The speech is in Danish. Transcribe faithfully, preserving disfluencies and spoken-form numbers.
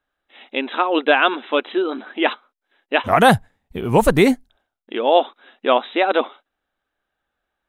En travl dame for tiden, ja. ja. Nå da, hvorfor det? Jo, jo, ser du.